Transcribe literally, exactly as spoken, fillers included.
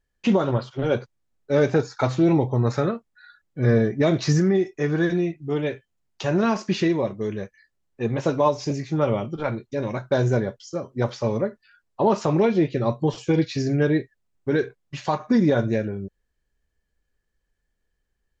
Tip animasyon, evet. Evet, evet, katılıyorum o konuda sana. Ee, yani çizimi, evreni böyle kendine has bir şey var böyle. Ee, mesela bazı çizgi filmler vardır hani genel olarak benzer yapısı, yapısal olarak. Ama Samurai Jack'in atmosferi, çizimleri böyle bir farklıydı yani diğerlerinden.